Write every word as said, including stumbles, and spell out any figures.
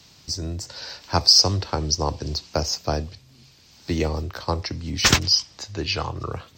reasons have sometimes not been specified beyond contributions to the genre.